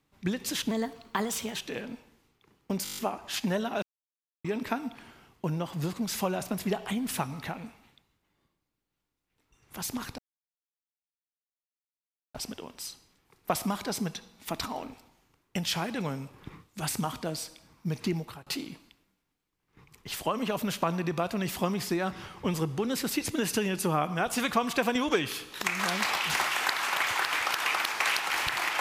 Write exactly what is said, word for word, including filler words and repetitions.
Blitzeschnelle alles herstellen. Und zwar schneller, als man es kann und noch wirkungsvoller, als man es wieder einfangen kann. Was macht das mit uns? Was macht das mit Vertrauen? Entscheidungen, was macht das mit Demokratie? Ich freue mich auf eine spannende Debatte und ich freue mich sehr, unsere Bundesjustizministerin hier zu haben. Herzlich willkommen, Stefanie Hubich. Vielen Dank.